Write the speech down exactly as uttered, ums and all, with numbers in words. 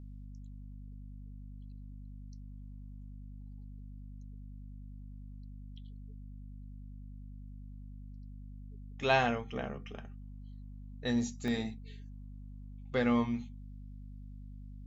Claro, claro, claro. Este, pero